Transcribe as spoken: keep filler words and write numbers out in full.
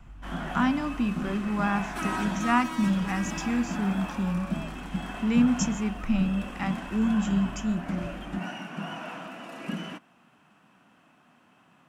I know people who have the exact name as Teo Soon Kim, Lim Chiziping, and Oon Jin Teep.